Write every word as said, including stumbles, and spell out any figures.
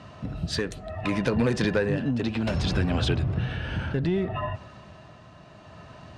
Sip, kita mulai ceritanya. Mm-hmm. Jadi gimana ceritanya Mas Dodit? Jadi